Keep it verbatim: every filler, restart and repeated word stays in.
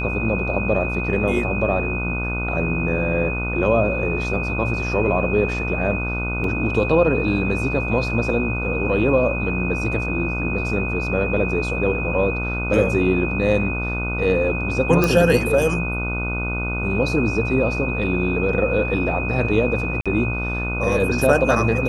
ثقافتنا بتعبر عن فكرنا اكيد. وبتعبر عن عن آه، اللي هو آه، ثقافة الشعوب العربية بشكل عام. وش- وتعتبر المزيكا في مصر مثلا آه، قريبة من المزيكا في ال- مثلا في اسمها بلد زي السعودية والإمارات، بلد اه زي لبنان. آه، بالذات كله مصر بالذات، شرقي، لأن فاهم. مصر بالذات هي اصلا اللي, اللي عندها الرياده في الحته دي. اه آه، في بسبب الفن طبعا ان عامة. احنا